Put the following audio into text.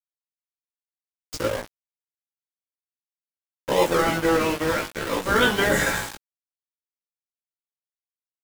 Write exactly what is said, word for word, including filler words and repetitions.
So, over, under, over, under, over, under.